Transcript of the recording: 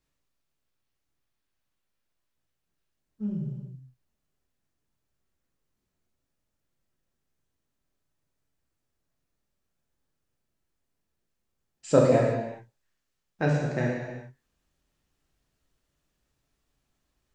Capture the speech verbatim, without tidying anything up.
うんIt's okay. That's okay.